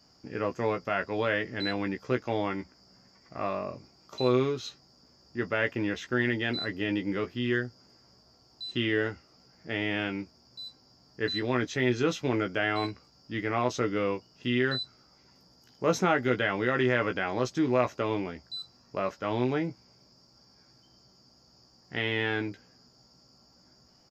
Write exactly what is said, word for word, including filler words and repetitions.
it'll throw it back away. And then when you click on uh, close, you're back in your screen again. Again, you can go here, here, and if you want to change this one to down, you can also go here. Let's not go down. We already have it down. Let's do left only. Left only. And